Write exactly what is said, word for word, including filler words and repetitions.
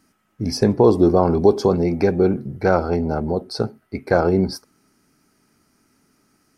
Il s'impose devant le Botswanais Gebel Garinemots et Karim St.